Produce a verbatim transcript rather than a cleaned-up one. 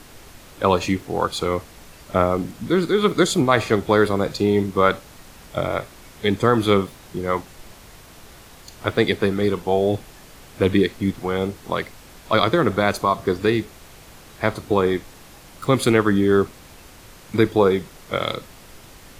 L S U for. So um, there's there's a, there's some nice young players on that team, but uh, in terms of, you know, I think if they made a bowl, that'd be a huge win. Like, like they're in a bad spot because they have to play Clemson every year. They play uh,